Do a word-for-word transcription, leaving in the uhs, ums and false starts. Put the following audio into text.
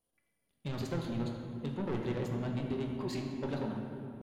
En los Estados Unidos, el punto de entrega es normalmente en Cushing, Oklahoma.